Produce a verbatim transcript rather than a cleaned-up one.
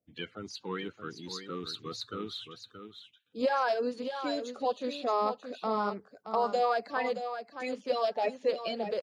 difference for you for East Coast, West Coast, West Coast? Yeah, it was a yeah, huge was culture a huge shock. Culture um, shock. Um, although I kind of do feel like I fit in a bit